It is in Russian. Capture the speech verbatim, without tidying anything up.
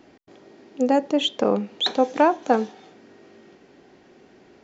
да ты что что правда